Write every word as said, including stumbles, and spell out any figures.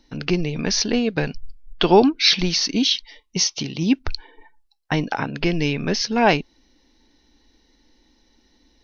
angenehmes Leben. Drum schließ ich, ist die Lieb ein angenehmes Leid.